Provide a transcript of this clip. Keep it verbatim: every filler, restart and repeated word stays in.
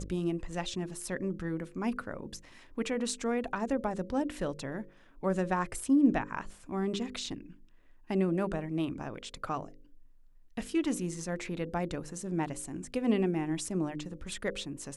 being in possession of a certain brood of microbes, which are destroyed either by the blood filter or the vaccine bath or injection. I know no better name by which to call it. A few diseases are treated by doses of medicines given in a manner similar to the prescription system.